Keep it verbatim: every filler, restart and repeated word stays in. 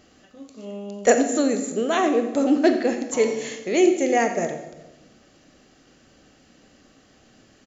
Танцуй с нами, помогатель, вентилятор.